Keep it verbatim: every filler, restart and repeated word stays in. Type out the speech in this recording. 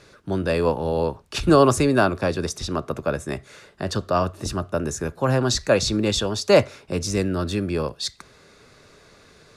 問題を昨日のセミナーの会場でしてしまったとかですね、ちょっと慌ててしまったんですけど、この辺もしっかりシミュレーションをして、事前の準備をしっかり